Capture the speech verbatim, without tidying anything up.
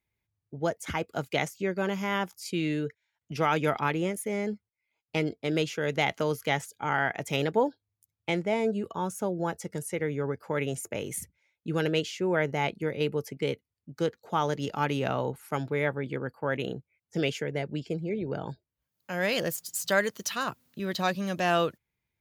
what type of guests you're going to have to draw your audience in and, and make sure that those guests are attainable. And then you also want to consider your recording space. You want to make sure that you're able to get good quality audio from wherever you're recording to make sure that we can hear you well. All right, let's start at the top. You were talking about